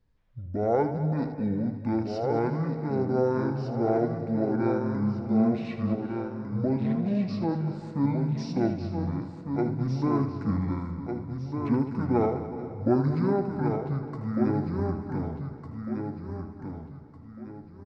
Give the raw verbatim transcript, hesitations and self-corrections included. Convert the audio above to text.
बाद में ओ दशहरी राय साहब द्वारा निर्देशित मजनू सन फिल्म सब में अभिनय केलनि, जकरा बढ़िया प्रतिक्रिया भेटल।